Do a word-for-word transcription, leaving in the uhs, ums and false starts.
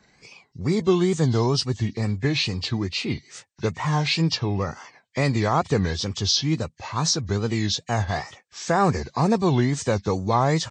We believe in those with the ambition to achieve, the passion to learn, and the optimism to see the possibilities ahead, founded on the belief that the wise